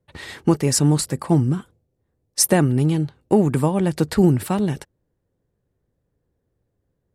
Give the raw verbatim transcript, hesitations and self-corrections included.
mot det som måste komma. Stämningen, ordvalet och tonfallet.